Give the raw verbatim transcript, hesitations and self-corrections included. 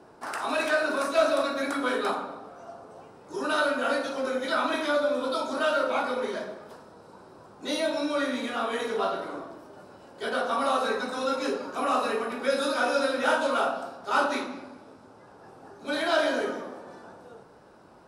அமெரிக்காவில் first class வந்து திரும்பி போயிடலாம். குருநாதர் என்று அழைத்துக் கொண்டிருக்கீங்க. அமெரிக்காவில் வந்து குருநாதரை பார்க்க முடியல. நீங்க முன்மொழிவீங்க, நான் வேடிக்கை பார்த்துக்கணும். கேட்டா கமலஹாசனை திட்டுவதற்கு, கமலஹாசனை பற்றி பேசுவதற்கு அறுபது யார் சொல்றார்? கார்த்திக். உங்களுக்கு என்ன அறிவு இருக்கு?